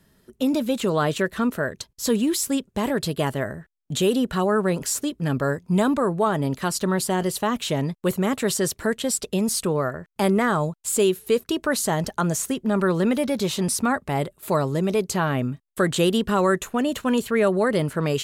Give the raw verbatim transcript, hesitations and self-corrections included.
Individualize your comfort so you sleep better together. J D Power ranks Sleep Number number one in customer satisfaction with mattresses purchased in-store. And now, save fifty percent on the Sleep Number Limited Edition Smart Bed for a limited time. For J D Power twenty twenty-three award information,